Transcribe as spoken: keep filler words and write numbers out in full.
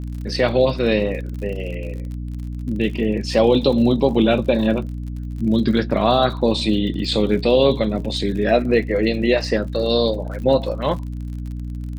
decías vos de, de, de que se ha vuelto muy popular tener múltiples trabajos y, y sobre todo con la posibilidad de que hoy en día sea todo remoto, ¿no?